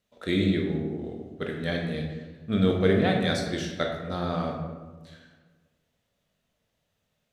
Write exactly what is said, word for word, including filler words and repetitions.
Києву у порівнянні ну, не у порівнянні, а скоріше так, на